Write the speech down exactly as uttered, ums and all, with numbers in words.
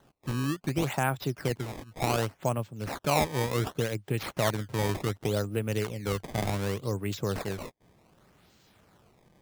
do, do they have to create a higher funnel from the start, or is there a good starting place if they are limited in their time or, or resources?